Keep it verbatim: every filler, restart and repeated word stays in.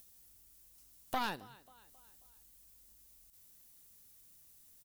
半